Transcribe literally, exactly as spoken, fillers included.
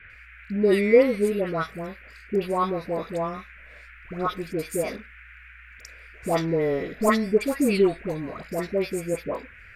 Me lever le matin et voir mon comptoir rempli de sel. Ça me, ça me, des fois c'est lourd pour moi, ça me pèse les épaules.